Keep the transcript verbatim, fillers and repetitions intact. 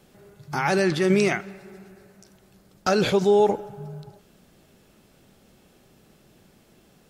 على الجميع الحضور